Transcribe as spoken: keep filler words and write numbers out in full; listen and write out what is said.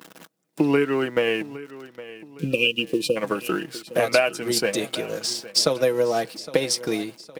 literally made ninety percent of her threes, and that's insane. Ridiculous. So they were like, basically,